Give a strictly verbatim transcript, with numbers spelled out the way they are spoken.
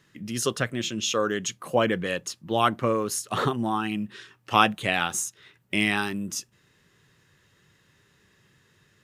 diesel technician shortage quite a bit, blog posts, online podcasts, and